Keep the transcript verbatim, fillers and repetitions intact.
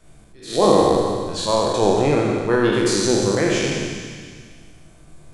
Whoa, his father told him where he gets his information.